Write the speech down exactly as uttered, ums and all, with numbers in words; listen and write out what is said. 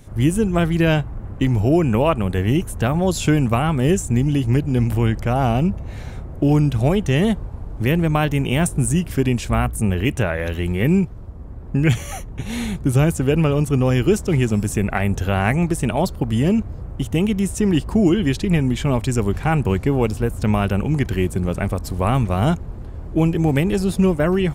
Wir sind mal wieder im hohen Norden unterwegs, da wo es schön warm ist, nämlich mitten im Vulkan. Und heute werden wir mal den ersten Sieg für den Schwarzen Ritter erringen. Das heißt, wir werden mal unsere neue Rüstung hier so ein bisschen eintragen, ein bisschen ausprobieren. Ich denke, die ist ziemlich cool. Wir stehen hier nämlich schon auf dieser Vulkanbrücke, wo wir das letzte Mal dann umgedreht sind, weil es einfach zu warm war. Und im Moment ist es nur very